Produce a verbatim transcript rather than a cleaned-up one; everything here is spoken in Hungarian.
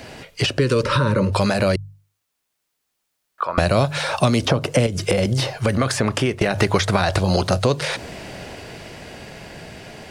És például ott három kamera, kamera, ami csak egy-egy, vagy maximum két játékost váltva mutatott.